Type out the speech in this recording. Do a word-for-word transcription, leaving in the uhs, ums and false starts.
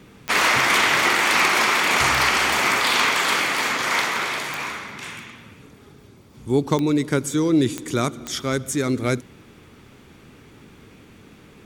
Wo Kommunikation nicht klappt, schreibt sie am dreizehnten